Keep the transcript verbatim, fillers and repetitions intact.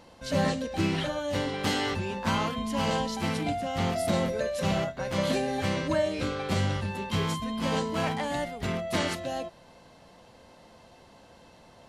Check it behind, clean out and touch the treetops over top. I can't wait to kiss the ground wherever we touch back.